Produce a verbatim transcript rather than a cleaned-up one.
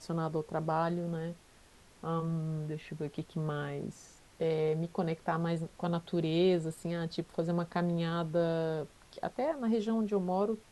relacionado ao trabalho, né? Hum, deixa eu ver o que que mais. É, me conectar mais com a natureza, assim, ah, tipo fazer uma caminhada. Até na região onde eu moro